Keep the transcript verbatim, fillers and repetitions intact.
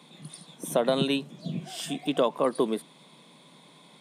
Suddenly, she, it occurred to Mister